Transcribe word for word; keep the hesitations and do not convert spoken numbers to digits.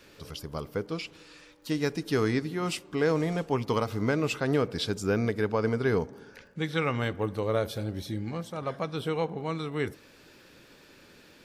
το φεστιβάλ φέτος και γιατί και ο ίδιος πλέον είναι πολιτογραφημένος Χανιώτης, έτσι δεν είναι, κύριε Παπαδημητρίου? Δεν ξέρω αν με πολιτογράφησαν επισήμως, αλλά πάντως εγώ από μόνος μου ήρθα.